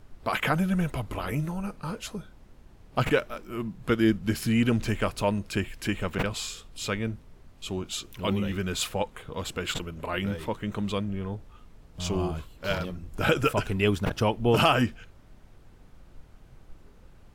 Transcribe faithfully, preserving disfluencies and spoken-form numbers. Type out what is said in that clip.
But I can't remember Brian on it, actually. I get, but the the three of them take a turn, take take a verse singing, so it's oh, uneven right. as fuck, especially when Brian right. fucking comes in, you know. So oh, um, the, the, fucking nails in that chalkboard. Aye.